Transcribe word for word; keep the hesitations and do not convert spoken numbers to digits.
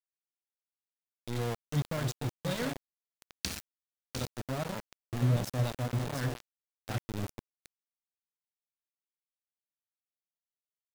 Your three cards to the player. And that's all that card.